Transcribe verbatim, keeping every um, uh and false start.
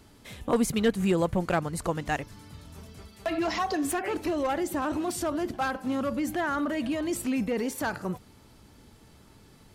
მოვისმინოთ ვიოლა ფონ კრამონის კომენტარი. საქართველო არის აღმოსავლეთ პარტნიორობის და ამ რეგიონის ლიდერი სახელმწიფო.